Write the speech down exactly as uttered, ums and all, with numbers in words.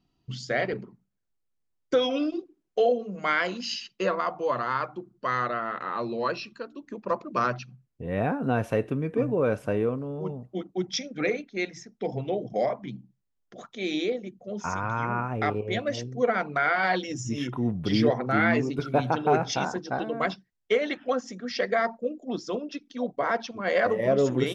o cérebro, tão ou mais elaborado para a lógica do que o próprio Batman. É, não, essa aí tu me pegou, essa aí eu O, não. o, o Tim Drake, ele se tornou o Robin porque ele conseguiu, Ah, apenas é. por análise de Descobriu jornais e tudo. de, de notícia, de tudo mais, ele conseguiu chegar à conclusão de que o Batman era o Era o Bruce Bruce